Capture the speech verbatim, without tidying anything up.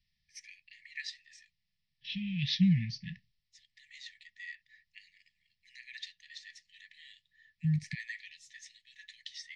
ですか、あ、見らしいんですよ。はあ、そうなんですね。そう、ダメージ受けて、あの、流れちゃったりしたやつもあれば、うん、使えないからつってその場で投棄して